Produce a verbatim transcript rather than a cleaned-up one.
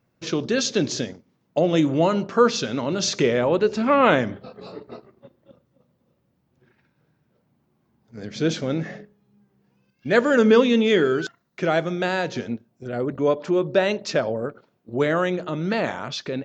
social distancing. Only one person on a scale at a time. And there's this one. Never in a million years could I have imagined that I would go up to a bank teller wearing a mask and